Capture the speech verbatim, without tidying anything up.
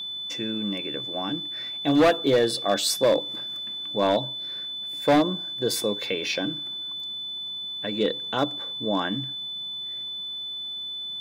two, negative one. And what is our slope? Well, from this location, I get up one